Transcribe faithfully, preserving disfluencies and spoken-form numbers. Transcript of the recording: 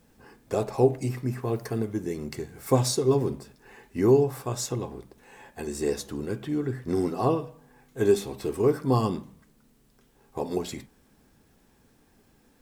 Das hab ich mich mal können bedenken. Vastelavond. Ja, vastelavond. En dan zei toen natuurlijk, nun al, het is wat te vroeg, man. Wat moest ik